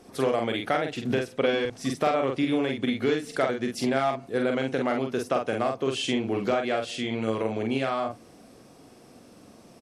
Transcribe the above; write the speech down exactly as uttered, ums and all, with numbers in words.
americane, ci despre sistarea rotirii unei brigăzi care deținea elemente în mai multe state NATO și în Bulgaria și în România.